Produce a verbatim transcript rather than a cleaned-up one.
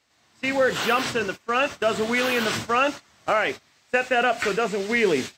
See where it jumps in the front, does a wheelie in the front? All right, set that up so it doesn't wheelie.